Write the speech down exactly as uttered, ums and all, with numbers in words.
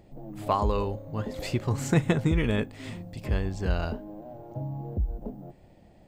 follow what people say on the internet, because uh,